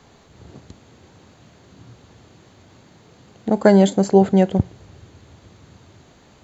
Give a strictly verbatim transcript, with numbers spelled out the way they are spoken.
ну конечно слов нету